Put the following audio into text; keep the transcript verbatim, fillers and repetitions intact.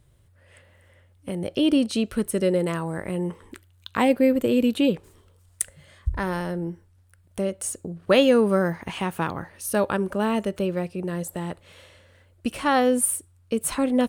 And the A D G puts it in an hour, and I agree with the A D G. Um, that's way over a half hour. So I'm glad that they recognize that, because it's hard enough